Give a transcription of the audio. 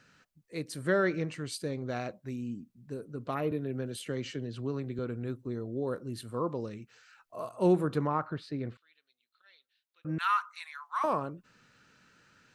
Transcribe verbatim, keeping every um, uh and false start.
it's very interesting that the, the, the Biden administration is willing to go to nuclear war, at least verbally, uh, over democracy and freedom in Ukraine, but not in Iran.